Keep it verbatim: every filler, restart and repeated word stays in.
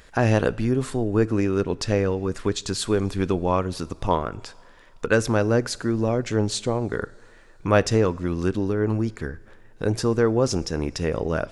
I had a beautiful wiggly little tail with which to swim through the waters of the pond, but as my legs grew larger and stronger, my tail grew littler and weaker, until there wasn't any tail left.